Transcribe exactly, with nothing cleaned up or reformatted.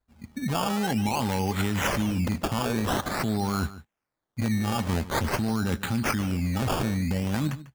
Guatemala is the guitarist for the Mavericks, a Florida country and western band.